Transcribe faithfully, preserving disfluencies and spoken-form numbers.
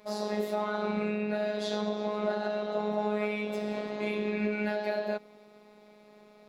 اصرف عنا شر ما قضيت إنك